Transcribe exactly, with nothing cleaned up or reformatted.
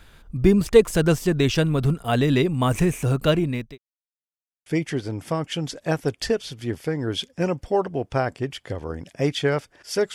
BIMSTEC सदस्य देशांमधून आलेले माझे सहकारी नेते. Features and functions at the tips of your fingers in a portable package covering H F, six